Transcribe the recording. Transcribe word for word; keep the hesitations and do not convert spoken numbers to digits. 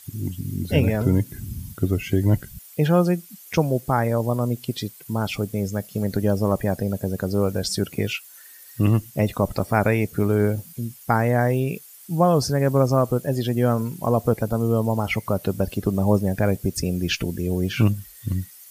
zének tűnik közösségnek. És az egy csomó pálya van, ami kicsit máshogy néznek ki, mint ugye az alapjátéknak ezek a zöldes, szürkés, uh-huh. egy kaptafára épülő pályái. Valószínűleg ebből az alapötlet, ez is egy olyan alapötlet, amiből ma már sokkal többet ki tudna hozni, akár egy pici indie stúdió is. Uh-huh.